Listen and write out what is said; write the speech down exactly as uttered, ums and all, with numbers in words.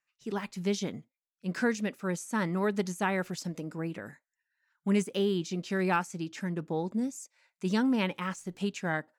He lacked vision, encouragement for his son, nor the desire for something greater. When his age and curiosity turned to boldness, the young man asked the patriarch,